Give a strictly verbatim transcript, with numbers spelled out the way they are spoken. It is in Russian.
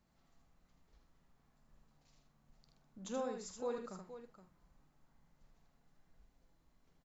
джой сколько